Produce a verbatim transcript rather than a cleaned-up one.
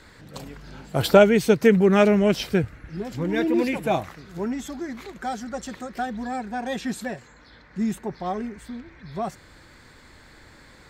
A šta vi sa tim bunarom hoćete? Nećemo ništa. Oni su kažu da će taj bunar da reši sve. Vi iskopali su dva